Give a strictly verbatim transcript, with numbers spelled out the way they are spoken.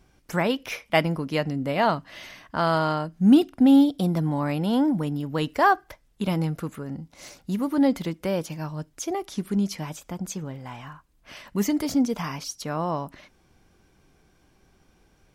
Break라는 곡이었는데요. 어, Meet me in the morning when you wake up 이라는 부분. 이 부분을 들을 때 제가 어찌나 기분이 좋아지던지 몰라요. 무슨 뜻인지 다 아시죠?